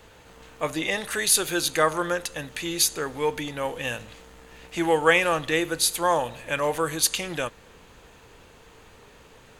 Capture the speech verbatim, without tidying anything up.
Of the increase of his government and peace there will be no end. He will reign on David's throne and over his kingdom,